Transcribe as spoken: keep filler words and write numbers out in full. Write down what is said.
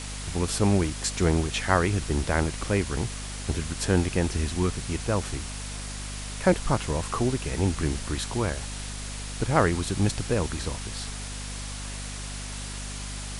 of some weeks during which Harry had been down at Clavering and had returned again to his work at the Adelphi, Count Pateroff called again in Bloomsbury Square, but Harry was at Mister Bailby's office.